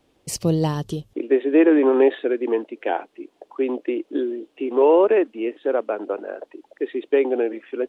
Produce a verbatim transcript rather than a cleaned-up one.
Sfollati. Il desiderio di non essere dimenticati, quindi il timore di essere abbandonati, che si spengono i riflettori